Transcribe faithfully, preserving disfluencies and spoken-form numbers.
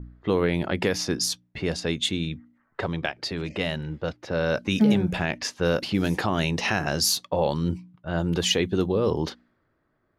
exploring, I guess it's P S H E coming back to again, but uh, the mm. impact that humankind has on um, the shape of the world.